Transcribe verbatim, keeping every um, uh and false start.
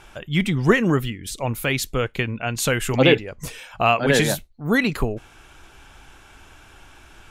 you do written reviews on Facebook and, and social I media, uh, which do, is yeah. really cool.